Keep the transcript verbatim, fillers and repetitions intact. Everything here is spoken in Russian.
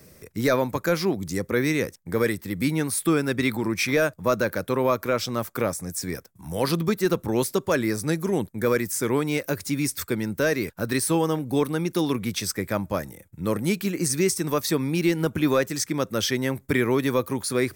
«Я вам покажу, где проверять», — говорит Рябинин, стоя на берегу ручья, вода которого окрашена в красный цвет. «Может быть, это просто полезный грунт», — говорит с иронией активист в комментарии, адресованном горно-металлургической компании. Норникель известен во всем мире наплевательским отношением к природе вокруг своих